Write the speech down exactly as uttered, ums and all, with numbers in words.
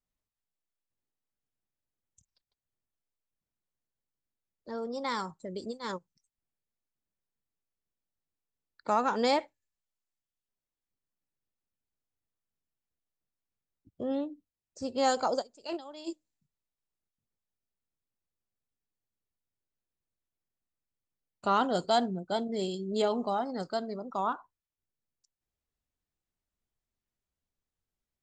Ừ, như nào? Chuẩn bị như nào? Có gạo nếp. Ừ. Thì ờ, cậu dạy chị cách nấu đi. Có nửa cân, nửa cân thì nhiều không có, nhưng nửa cân thì vẫn có.